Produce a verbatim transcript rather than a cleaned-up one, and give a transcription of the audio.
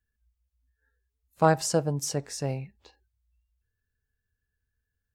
five seven six eight.